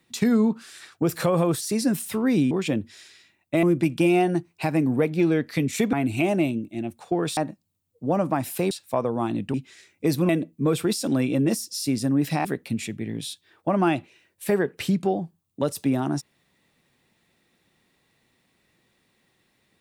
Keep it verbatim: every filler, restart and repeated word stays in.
two with co-host season three version. And we began having regular contributors, Ryan Hanning, and of course, had one of my favorites, Father Ryan Adoree, is when, and most recently in this season, we've had favorite contributors. One of my favorite people, let's be honest,